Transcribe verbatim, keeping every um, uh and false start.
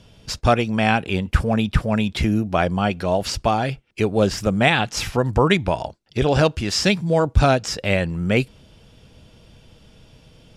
putting mat in twenty twenty-two by My Golf Spy. It was the mats from Birdie Ball. It'll help you sink more putts and make